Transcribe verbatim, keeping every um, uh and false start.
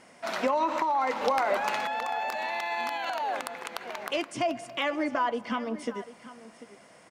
Your hard work. It takes everybody coming to the